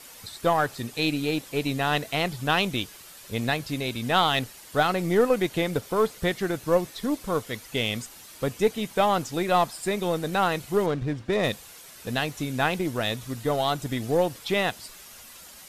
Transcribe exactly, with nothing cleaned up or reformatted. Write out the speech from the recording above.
starts in eighty-eight, eighty-nine, and ninety. In nineteen eighty-nine, Browning nearly became the first pitcher to throw two perfect games, but Dickie Thon's leadoff single in the ninth ruined his bid. The nineteen ninety Reds would go on to be world champs.